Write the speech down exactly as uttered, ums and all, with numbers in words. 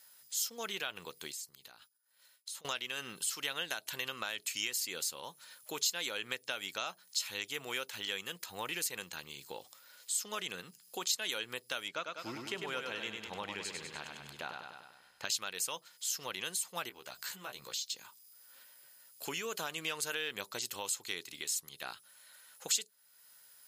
숭어리라는 것도 있습니다. 송아리는 수량을 나타내는 말 뒤에 쓰여서 꽃이나 열매 따위가 잘게 모여 달려있는 덩어리를 세는 단위이고, 숭어리는 꽃이나 열매 따위가 굵게 모여 달린 덩어리를 세는 단위입니다. 다시 말해서 숭어리는 송아리보다 큰 말인 것이죠. 고유어 단위 명사를 몇 가지 더 소개해드리겠습니다. 혹시